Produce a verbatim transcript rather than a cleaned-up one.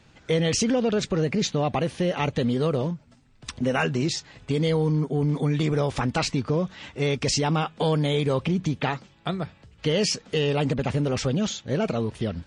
En el siglo dos después de Cristo aparece Artemidoro de Daldis, tiene un, un, un libro fantástico eh, que se llama Oneirocrítica. Anda. Que es eh, la interpretación de los sueños, eh, la traducción.